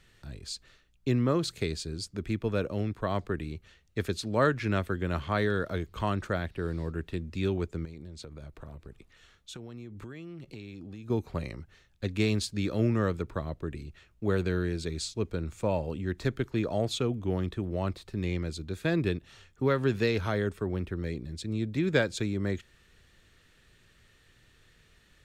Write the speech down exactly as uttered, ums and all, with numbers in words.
Nice. In most cases, the people that own property, if it's large enough, are going to hire a contractor in order to deal with the maintenance of that property. So when you bring a legal claim against the owner of the property where there is a slip and fall, you're typically also going to want to name as a defendant whoever they hired for winter maintenance. And you do that so you make